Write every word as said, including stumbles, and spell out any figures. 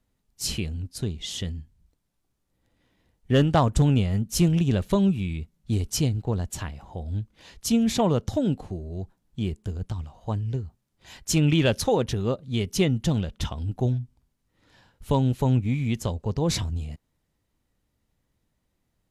情最深。人到中年，经历了风雨，也见过了彩虹；经受了痛苦，也得到了欢乐；经历了挫折，也见证了成功。风风雨雨走过多少年，